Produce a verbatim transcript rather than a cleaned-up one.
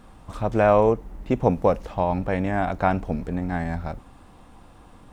ครับแล้วที่ผมปวดท้องไปเนี่ยอาการผมเป็นยังไงครับ